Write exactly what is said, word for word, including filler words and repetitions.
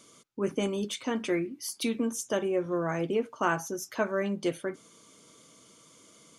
Within each country, students study a variety of classes covering different